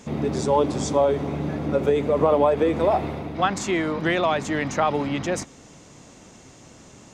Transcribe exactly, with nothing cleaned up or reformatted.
They're designed to slow a vehicle, a runaway vehicle up. Once you realise you're in trouble, you just